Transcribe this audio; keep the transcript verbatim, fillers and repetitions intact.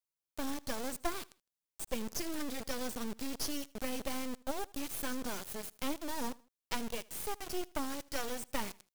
five dollars back. Spend two hundred dollars on Gucci, Ray-Ban, or gift sunglasses and more and get seventy-five dollars back.